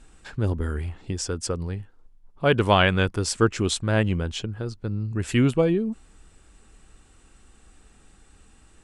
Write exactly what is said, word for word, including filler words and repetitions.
Milbury, he said suddenly, I divine that this virtuous man you mention has been refused by you?